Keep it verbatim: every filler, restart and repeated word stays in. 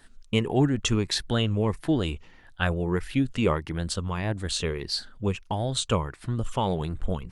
In order to explain more fully, I will refute the arguments of my adversaries, which all start from the following point.